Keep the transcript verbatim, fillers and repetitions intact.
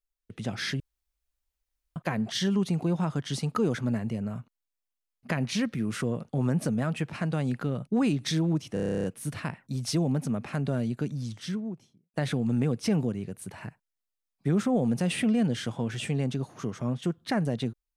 比较适用。感知路径规划和执行各有什么难点呢？感知比如说我们怎么样去判断一个未知物体的姿态，以及我们怎么判断一个已知物体但是我们没有见过的一个姿态。比如说我们在训练的时候是训练这个护手霜就站在这个